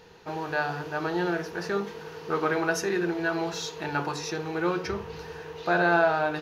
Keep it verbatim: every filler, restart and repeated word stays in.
La, la mañana de la expresión, luego corrimos la serie y terminamos en la posición número ocho para